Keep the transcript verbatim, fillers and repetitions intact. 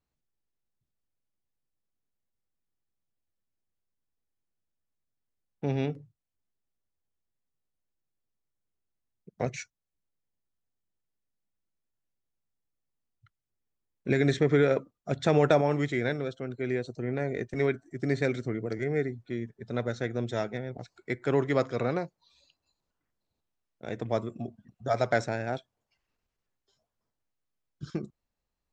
हम्म। अच्छा। लेकिन इसमें फिर अच्छा मोटा अमाउंट भी चाहिए ना इन्वेस्टमेंट के लिए, ऐसा थोड़ी ना है, इतनी बड़ी- इतनी सैलरी थोड़ी बढ़ गई मेरी कि इतना पैसा एकदम से आ गया मेरे पास। एक करोड़ की बात कर रहा है ना? ये तो बहुत ज्यादा पैसा है यार।